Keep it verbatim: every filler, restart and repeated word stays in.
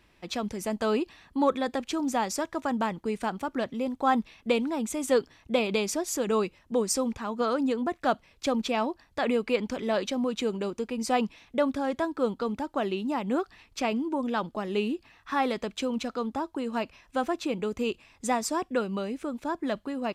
Trong thời gian tới, một là tập trung rà soát các văn bản quy phạm pháp luật liên quan đến ngành xây dựng để đề xuất sửa đổi, bổ sung tháo gỡ những bất cập, chồng chéo, tạo điều kiện thuận lợi cho môi trường đầu tư kinh doanh, đồng thời tăng cường công tác quản lý nhà nước, tránh buông lỏng quản lý. Hai là tập trung cho công tác quy hoạch và phát triển đô thị, rà soát đổi mới phương pháp lập quy hoạch